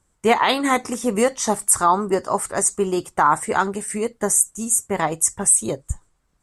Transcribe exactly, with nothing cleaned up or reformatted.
Der einheitliche Wirtschaftsraum wird oft als Beleg dafür angeführt, dass dies bereits passiert.